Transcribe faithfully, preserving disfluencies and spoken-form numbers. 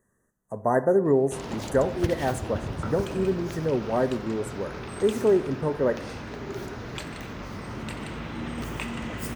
Abide by the rules. You don't need to ask questions. You don't even need to know why the rules work. Basically, in poker, like,